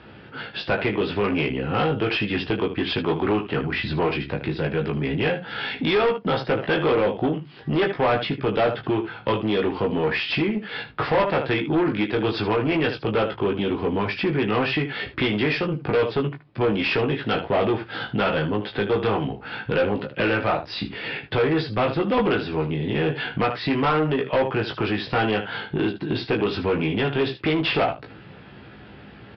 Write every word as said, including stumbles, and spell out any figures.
z takiego zwolnienia. Do trzydziestego pierwszego grudnia musi złożyć takie zawiadomienie i od następnego roku nie płaci podatku od nieruchomości. Kwota tej ulgi, tego zwolnienia z podatku od nieruchomości wynosi pięćdziesiąt procent poniesionych nakładów na remont tego domu, remont elewacji. To jest bardzo dobre zwolnienie. Maksymalny okres korzystania z tego zwolnienia to jest pięć lat.